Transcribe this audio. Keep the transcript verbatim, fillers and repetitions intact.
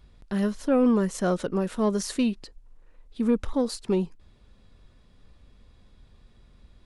I have thrown myself at my father's feet. He repulsed me.